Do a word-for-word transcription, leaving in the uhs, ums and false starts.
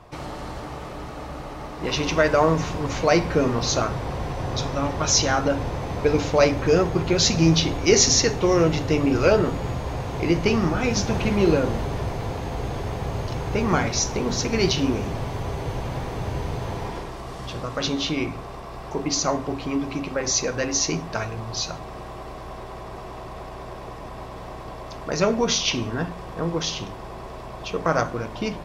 E a gente vai dar um, um flycam, moçada. Nós vamos dar uma passeada pelo flycam, porque é o seguinte, esse setor onde tem Milano, ele tem mais do que Milano. Tem mais, tem um segredinho aí. Já dá pra gente cobiçar um pouquinho do que, que vai ser a D L C Itália, moçada. Mas é um gostinho, né? É um gostinho. Deixa eu parar por aqui.